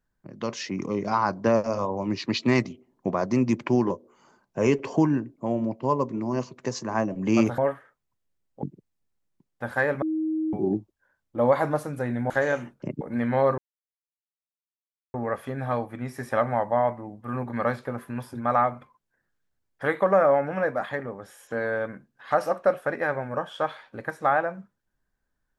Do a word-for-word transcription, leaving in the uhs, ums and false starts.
ما يقدرش يقعد ده، هو مش مش نادي، وبعدين دي بطولة. هيدخل هو مطالب ان هو ياخد كأس العالم ليه؟ فتخيل تخيل مثلا لو واحد مثلا زي نيمار، تخيل نيمار ورافينها وفينيسيوس يلعبوا مع بعض وبرونو جيمارايز كده في نص الملعب. الفريق كله عموما هيبقى حلو، بس آم، حاسس اكتر فريق هيبقى مرشح لكأس العالم